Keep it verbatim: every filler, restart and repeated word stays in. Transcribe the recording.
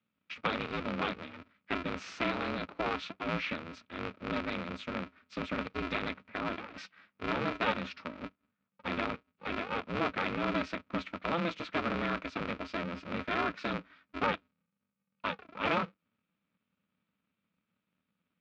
Spidey, even Nightwing, have been sailing across oceans and living in sort of some sort of Edenic paradise. None of that is true. I don't, I don't, look, I know they say Christopher Columbus discovered America, some people say this Leif Erikson, but I, I don't,